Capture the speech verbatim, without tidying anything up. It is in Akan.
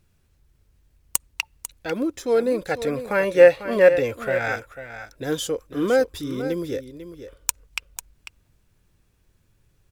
Amutuo ne nkatenkwan yɛ nyɛ den koraa, nanso mmaa pii nim yɛ.